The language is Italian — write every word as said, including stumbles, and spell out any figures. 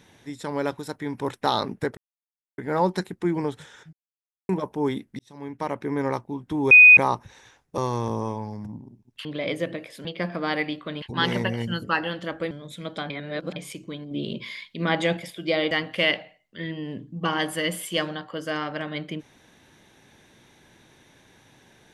Diciamo è la cosa più importante, perché una volta che poi uno s lingua poi, diciamo, impara più o meno la cultura, uhm Inglese perché so mica a cavare lì con i ma anche perché se non come sbaglio non te la puoi non sono quindi immagino che studiare anche, mhmm, base sia una cosa veramente im